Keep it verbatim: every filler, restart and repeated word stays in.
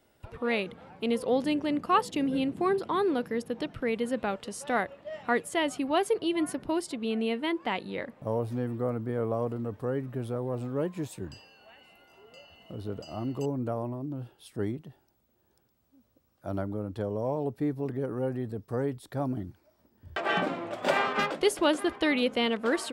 Parade. In his Old England costume, he informs onlookers that the parade is about to start. Hart says he wasn't even supposed to be in the event that year. I wasn't even going to be allowed in the parade because I wasn't registered. I said, I'm going down on the street and I'm going to tell all the people to get ready, the parade's coming. This was the thirtieth anniversary